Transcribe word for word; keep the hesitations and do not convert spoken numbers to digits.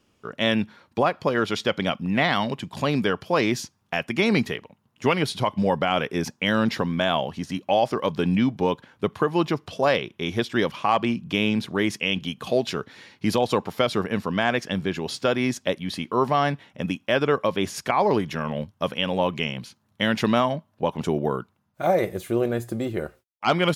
And black players are stepping up now to claim their place at the gaming table. Joining us to talk more about it is Aaron Trammell. He's the author of the new book, The Privilege of Play, A History of Hobby, Games, Race, and Geek Culture. He's also a professor of informatics and visual studies at U C Irvine and the editor of a scholarly journal of analog games. Aaron Trammell, welcome to A Word. Hi, it's really nice to be here. I'm going to